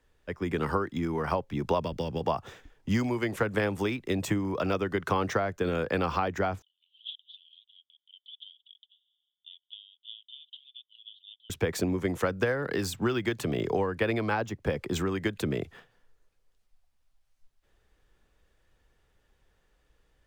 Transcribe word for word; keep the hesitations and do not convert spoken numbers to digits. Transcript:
likely going to hurt you or help you, blah, blah, blah, blah, blah. You moving Fred VanVleet into another good contract and a, and a high draft picks and moving Fred there is really good to me, or getting a Magic pick is really good to me.